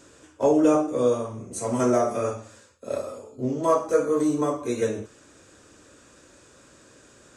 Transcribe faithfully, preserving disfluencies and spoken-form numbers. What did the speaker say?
අවුලක් සමහරවිට උන්මත්තක වීමක්, ඒ කියන්නේ